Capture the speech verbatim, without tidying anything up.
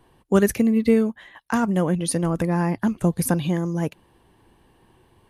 What does Kennedy do? I have no interest in no other guy. I'm focused on him. Like,